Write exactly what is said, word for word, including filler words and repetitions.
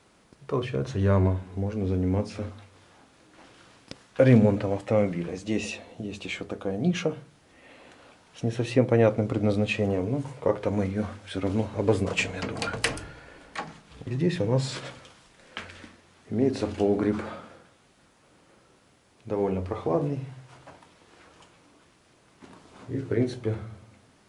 Получается яма. Можно заниматься ремонтом автомобиля. Здесь есть еще такая ниша с не совсем понятным предназначением. Но как-то мы ее все равно обозначим, я думаю. И здесь у нас имеется погреб. Довольно прохладный. И в принципе